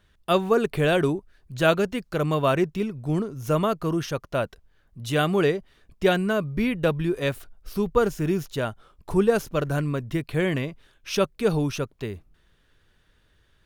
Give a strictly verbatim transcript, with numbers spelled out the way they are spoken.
अव्वल खेळाडू जागतिक क्रमवारीतील गुण जमा करू शकतात, ज्यामुळे त्यांना बी.डब्ल्यू.एफ. सुपर सिरीजच्या खुल्या स्पर्धांमध्ये खेळणे शक्य होऊ शकते.